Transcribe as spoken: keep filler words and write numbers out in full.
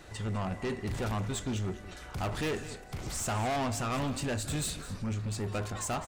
tirer dans la tête et de faire un peu ce que je veux. Après, ça rend, ça ralentit l'astuce. Moi, je ne conseille pas de faire ça.